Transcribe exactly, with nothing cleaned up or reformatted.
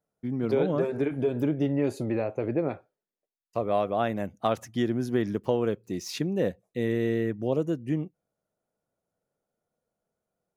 Bilmiyorum Dö- ama. Döndürüp döndürüp dinliyorsun bir daha tabii değil mi? Tabii abi aynen. Artık yerimiz belli. Power App'teyiz. Şimdi ee, bu arada dün